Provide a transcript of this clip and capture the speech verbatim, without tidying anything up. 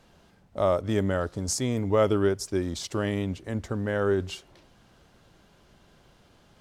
uh, the American scene, whether it's the strange intermarriage